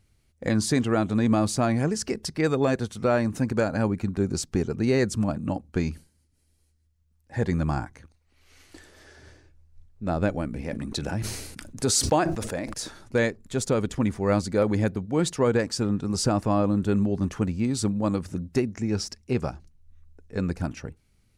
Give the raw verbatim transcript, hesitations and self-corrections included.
and sent around an email saying, hey, let's get together later today and think about how we can do this better. The ads might not be hitting the mark. No, that won't be happening today, despite the fact that just over twenty-four hours ago we had the worst road accident in the South Island in more than twenty years and one of the deadliest ever in the country.